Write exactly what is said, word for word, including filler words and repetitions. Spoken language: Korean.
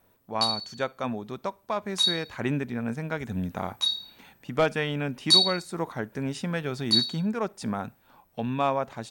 와, 두 작가 모두 떡밥 회수의 달인들이라는 생각이 듭니다. 비바제이는 뒤로 갈수록 갈등이 심해져서 읽기 힘들었지만 엄마와 다시